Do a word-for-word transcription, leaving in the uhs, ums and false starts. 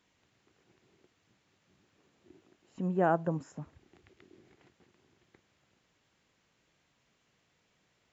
семья адамса.